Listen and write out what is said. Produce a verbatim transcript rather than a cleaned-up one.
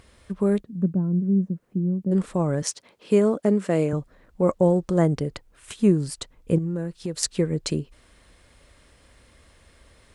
Toward the boundaries of field and forest, hill and vale were all blended, fused in murky obscurity.